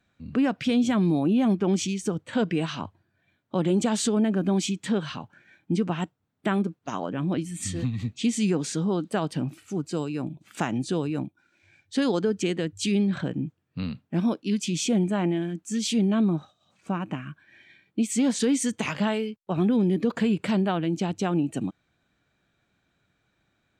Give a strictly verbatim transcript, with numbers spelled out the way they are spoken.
不要偏向某一样东西说特别好哦，人家说那个东西特好，你就把它当着宝然后一直吃，其实有时候造成副作用反作用，所以我都觉得均衡。嗯，然后尤其现在呢资讯那么发达，你只要随时打开网络，你都可以看到人家教你怎么